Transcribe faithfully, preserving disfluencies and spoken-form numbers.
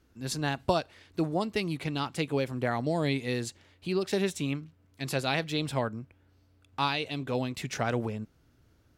this and that. But the one thing you cannot take away from Daryl Morey is he looks at his team and says, I have James Harden. I am going to try to win